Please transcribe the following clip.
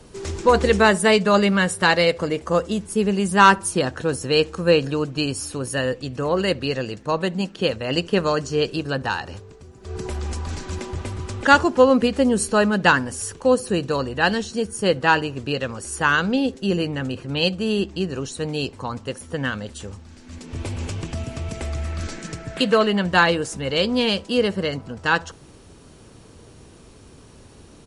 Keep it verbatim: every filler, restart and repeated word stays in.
Potreba za idolima stara je koliko i civilizacija. Kroz vekove ljudi su za idole birali pobednike, velike vođe i vladare. Kako po ovom pitanju stojimo danas? Ko su idoli današnjice? Da li ih biramo sami ili nam ih mediji i društveni kontekst nameću? Idoli nam daju usmerenje i referentnu tačku